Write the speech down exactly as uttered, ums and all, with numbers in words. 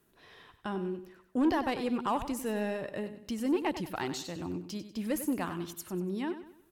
Ähm, und aber eben auch diese, äh, diese Negativeinstellung, die, die wissen gar nichts von mir.